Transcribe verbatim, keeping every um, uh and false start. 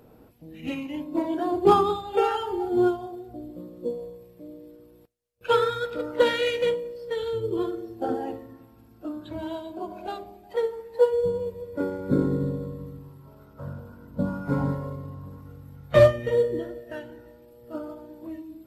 Ain't gonna walk alone, contemplating suicide from twelve o'clock to two. Thinking about going